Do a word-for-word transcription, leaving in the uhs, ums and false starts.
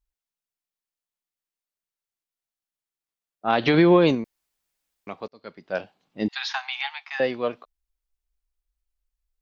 Ah, yo vivo en Guanajuato capital. Entonces San Miguel me queda igual.